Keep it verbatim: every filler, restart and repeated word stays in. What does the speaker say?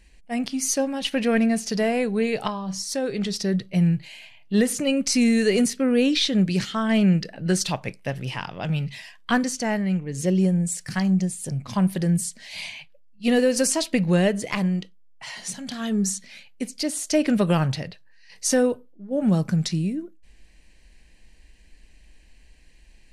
Thank you so much for joining us today. We are so interested in listening to the inspiration behind this topic that we have. I mean, understanding resilience, kindness, and confidence. You know, those are such big words, and sometimes it's just taken for granted. So, warm welcome to you.